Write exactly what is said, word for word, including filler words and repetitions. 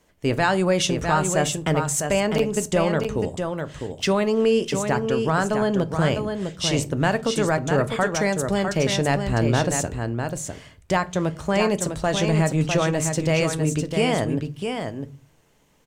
the evaluation, the evaluation process, and expanding, and expanding the, donor pool. the donor pool. Joining me Joining is Doctor Rondalyn McLean. She's the medical She's director, the medical of, heart director of heart transplantation at Penn Medicine. At Penn Medicine. Doctor McLean, Doctor it's a pleasure McLean, to have you join us today as we begin, as we begin